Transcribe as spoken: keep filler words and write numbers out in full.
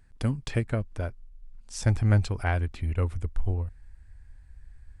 Don't take up that sentimental attitude over the poor.